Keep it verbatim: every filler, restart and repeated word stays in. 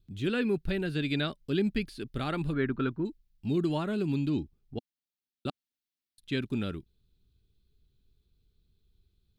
July ముప్పైన జరిగిన Olympics ప్రారంభ వేడుకలకు మూడు వారాల ముందు వారు లాస్ ఏంజెల్స్ చేరుకున్నారు.